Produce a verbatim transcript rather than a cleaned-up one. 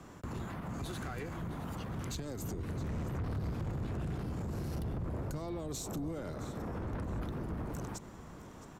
Non si Sky? Certo. Colors to Wear.